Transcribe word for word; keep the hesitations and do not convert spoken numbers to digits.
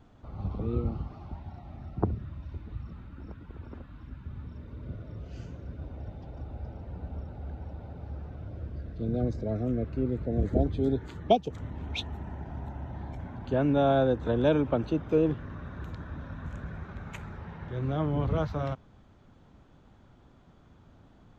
Arriba. Aquí andamos trabajando aquí con el Pancho. Mire. ¡Pancho! Aquí anda de trailero el Panchito. Mire. Aquí andamos, raza.